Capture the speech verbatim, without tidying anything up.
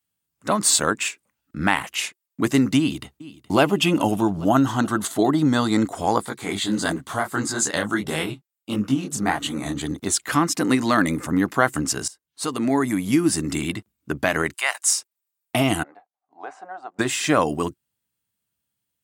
Don't search. Match with Indeed. Leveraging over one hundred forty million qualifications and preferences every day, Indeed's matching engine is constantly learning from your preferences. So the more you use Indeed, the better it gets. And listeners of this show will